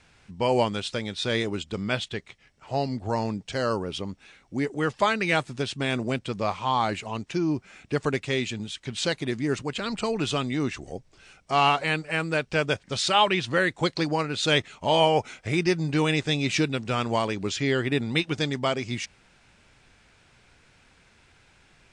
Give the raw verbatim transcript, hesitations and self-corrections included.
bow on this thing and say it was domestic, homegrown terrorism. We, we're finding out that this man went to the Hajj on two different occasions, consecutive years, which I'm told is unusual, uh, and and that uh, the, the Saudis very quickly wanted to say, oh, he didn't do anything he shouldn't have done while he was here. He didn't meet with anybody he should.